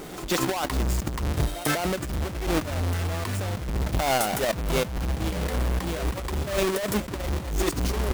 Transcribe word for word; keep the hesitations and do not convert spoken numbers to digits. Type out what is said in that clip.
Just watch it. I'm gonna put it in there, you know what I'm saying? Uh, yeah, yeah, yeah. Yeah, what I'm saying, everything is just true.